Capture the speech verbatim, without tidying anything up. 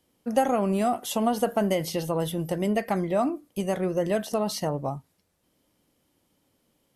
El lloc de reunió són les dependències de l'Ajuntament de Campllong i de Riudellots de la Selva.